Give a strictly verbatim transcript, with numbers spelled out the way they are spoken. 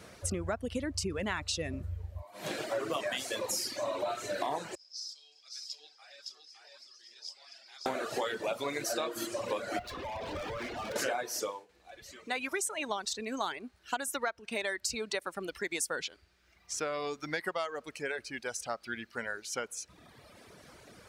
It's new Replicator two in action. What about maintenance? Um, required leveling and stuff, but we took all leveling on this guy, so I just... Now, you recently launched a new line. How does the Replicator two differ from the previous version? So, the MakerBot Replicator two desktop three D printer sets